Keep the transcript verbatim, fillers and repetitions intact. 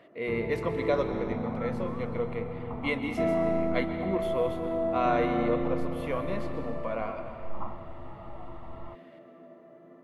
Eh, es complicado competir contra eso. Yo creo que, bien dices, eh, hay cursos, hay otras opciones como para